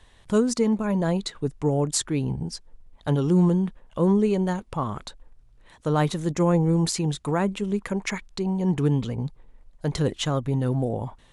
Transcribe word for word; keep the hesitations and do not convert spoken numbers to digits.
closed in by night with broad screens, and illumined only in that part, the light of the drawing-room seems gradually contracting and dwindling, until it shall be no more.